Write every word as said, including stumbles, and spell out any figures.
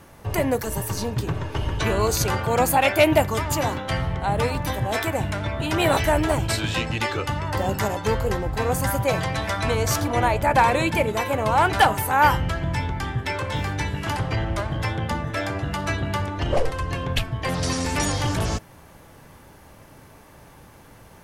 ってんのか殺人鬼。両親殺されてんだこっちは。歩いてただけだ。意味わかんない。辻斬りか。だから僕にも殺させて、面識もないただ歩いてるだけのあんたをさ。